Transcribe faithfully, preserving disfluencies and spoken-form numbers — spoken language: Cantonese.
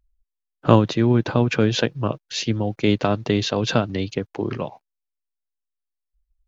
猴子會偷取食物，肆無忌憚地搜查你嘅背囊